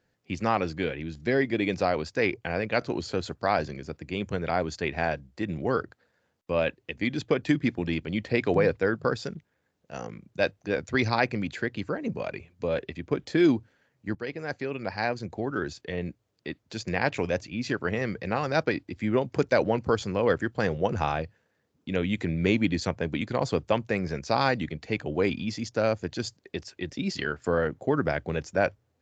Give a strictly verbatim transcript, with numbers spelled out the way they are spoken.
he's not as good. He was very good against Iowa State, and I think that's what was so surprising is that the game plan that Iowa State had didn't work. But if you just put two people deep and you take away a third person, um, that, that three high can be tricky for anybody. But if you put two, you're breaking that field into halves and quarters, and it just natural. That's easier for him. And not only that, but if you don't put that one person lower, if you're playing one high, you know, you can maybe do something, but you can also thump things inside. You can take away easy stuff. It just, it's, it's easier for a quarterback when it's that